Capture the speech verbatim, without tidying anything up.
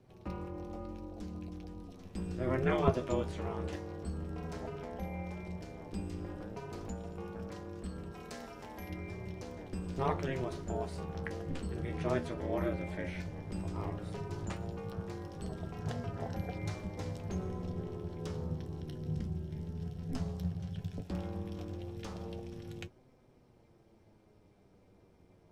There were no other boats around. Snorkeling was awesome, and we enjoyed the water and the fish for hours.